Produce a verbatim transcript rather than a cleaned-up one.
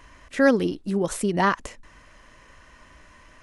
Surely you will see that.